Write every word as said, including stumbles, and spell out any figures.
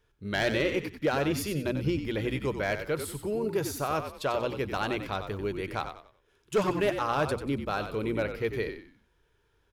میں نے ایک پیاری سی ننھی گلہری کو بیٹھ کر سکون کے ساتھ چاول کے دانے کھاتے ہوئے دیکھا جو ہم نے آج اپنی بالکونی میں رکھے تھے۔